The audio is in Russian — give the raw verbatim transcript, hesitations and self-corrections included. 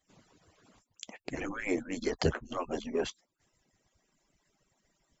Впервые видя так много звезд.